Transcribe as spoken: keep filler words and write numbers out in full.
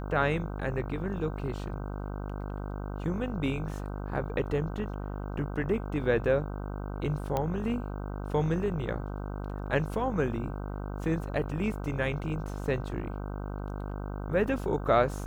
time, and a given location. Human beings have attempted to predict the weather informally for millennia, and formally since at least the nineteenth century. Weather forecasts